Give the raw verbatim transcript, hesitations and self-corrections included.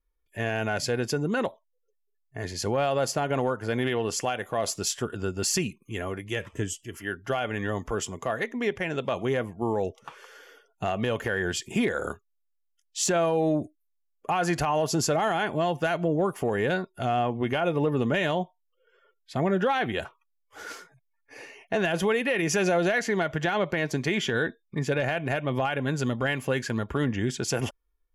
And I said, it's in the middle. And she said, well, that's not going to work because I need to be able to slide across the, st- the the seat, you know, to get, because if you're driving in your own personal car, it can be a pain in the butt. We have rural uh, mail carriers here. So Ozzie Tollefson said, all right, well, if that will work for you, uh, we got to deliver the mail. So I'm going to drive you. And that's what he did. He says, I was actually in my pajama pants and t-shirt. He said, I hadn't had my vitamins and my bran flakes and my prune juice. I said,